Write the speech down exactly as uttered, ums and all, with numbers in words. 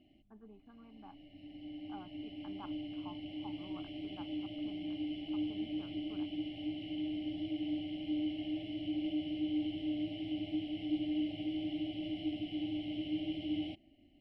มันจะมีเครื่องเล่นแบบเอ่อสิบอันดับของของโลกอ่ะสิบอันดับท็อปสิบท็อปสิบที่เจ๋งที่สุดอ่ะ